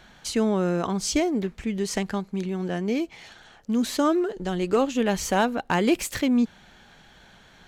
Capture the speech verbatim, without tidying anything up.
Euh, ancienne de plus de cinquante millions d'années, nous sommes dans les gorges de la Save, à l'extrémité